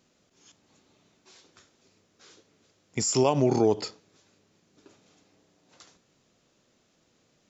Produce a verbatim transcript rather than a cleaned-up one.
ислам урод